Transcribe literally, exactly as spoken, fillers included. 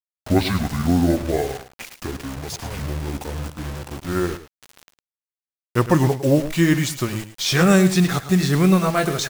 詳しいこといろいろまあ聞きたいと言いますか疑問がある関係の中で、やっぱりこの OK リストに知らないうちに勝手に自分の名前とか写